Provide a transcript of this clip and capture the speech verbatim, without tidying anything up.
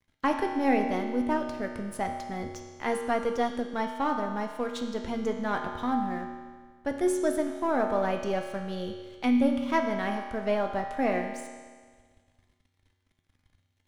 I could marry then without her consentment, as by the death of my father my fortune depended not upon her. But this was an horrible idea for me, and thank heaven I have prevailed by prayers.